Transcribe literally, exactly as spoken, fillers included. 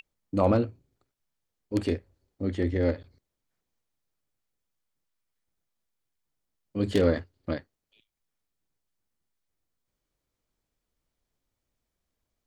Normal? Ok. Ok, ok, ouais. Ok, ouais. Ouais.